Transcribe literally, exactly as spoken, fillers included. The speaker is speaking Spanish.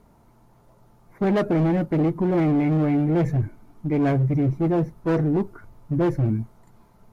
Fue la primera película en lengua inglesa de las dirigidas por Luc Besson.